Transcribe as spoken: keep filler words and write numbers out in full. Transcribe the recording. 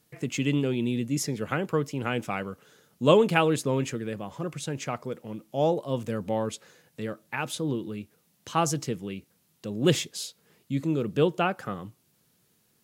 that you didn't know you needed. These things are high in protein, high in fiber, low in calories, low in sugar. They have one hundred percent chocolate on all of their bars. They are absolutely, positively delicious. You can go to built dot com,